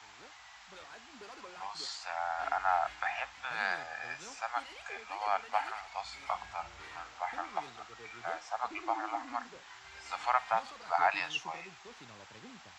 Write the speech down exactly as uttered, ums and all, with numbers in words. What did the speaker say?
بص انا بحب السمك اللي هو البحر المتوسط اكتر من البحر الاحمر. سمك البحر الاحمر الزفارة بتاعته بتبقى عالية شوية.